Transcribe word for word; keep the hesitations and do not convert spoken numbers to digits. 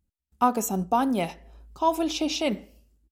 Agus an bainne, cá bhfuil sé sin?